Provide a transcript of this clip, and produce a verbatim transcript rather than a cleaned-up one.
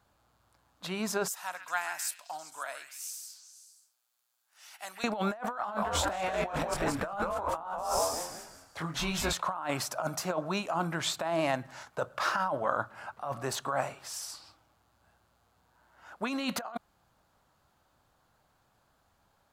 Jesus had a grasp on grace. And we will never understand what has been done for us through Jesus Christ until we understand the power of this grace. We need to